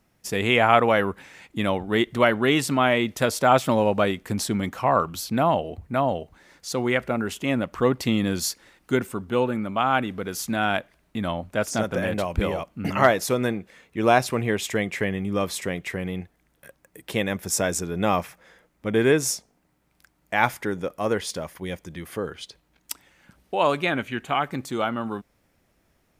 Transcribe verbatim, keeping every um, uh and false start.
say, hey, how do I, you know, ra- do I raise my testosterone level by consuming carbs? No, no. So we have to understand that protein is good for building the body, but it's not, you know, that's it's not, not the, the end all pill. Be all. Mm-hmm. All right. So and then your last one here is strength training. You love strength training. Can't emphasize it enough, but it is after the other stuff we have to do first. Well, again, if you're talking to, I remember